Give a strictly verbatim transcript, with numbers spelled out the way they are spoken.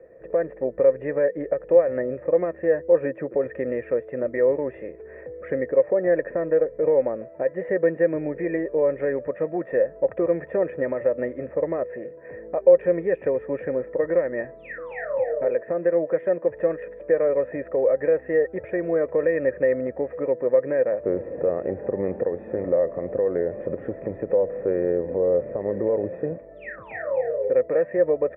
Państwu prawdziwa i aktualna informacja o życiu polskiej mniejszości na Białorusi. Przy mikrofonie Aleksander Roman, a dzisiaj będziemy mówili o Andrzeju Poczobucie, o którym wciąż nie ma żadnej informacji, a o czym jeszcze usłyszymy w programie. Aleksander Łukaszenko wciąż wspiera rosyjską agresję i przyjmuje kolejnych najemników grupy Wagnera. To jest instrument Rosji dla kontroli przede wszystkim sytuacji w samej Białorusi. Represje wobec